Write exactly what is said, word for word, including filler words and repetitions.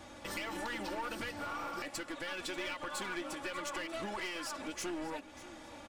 Every word of it, and took advantage of the opportunity to demonstrate who is the true world